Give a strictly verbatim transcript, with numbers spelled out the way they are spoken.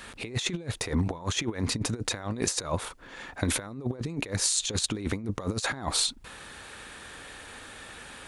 Here she left him while she went into the town itself and found the wedding guests just leaving the brother's house.